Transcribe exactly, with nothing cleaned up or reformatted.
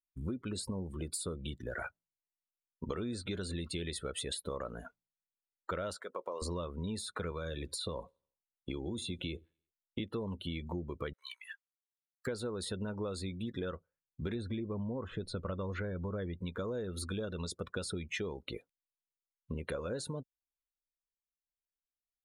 выплеснул в лицо Гитлера. Брызги разлетелись во все стороны. Краска поползла вниз, скрывая лицо, и усики, и тонкие губы под ними. Казалось, одноглазый Гитлер брезгливо морщится, продолжая буравить Николая взглядом из-под косой челки. Николай смотрел.